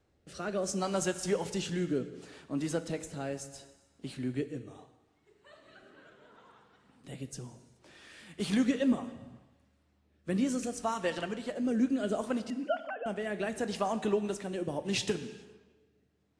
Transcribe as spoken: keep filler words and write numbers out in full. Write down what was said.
Frage auseinandersetzt, wie oft ich lüge. Und dieser Text heißt, ich lüge immer. Der geht so. Ich lüge immer. Wenn dieser Satz wahr wäre, dann würde ich ja immer lügen, also auch wenn ich diesen, dann wäre ja gleichzeitig wahr und gelogen, das kann ja überhaupt nicht stimmen.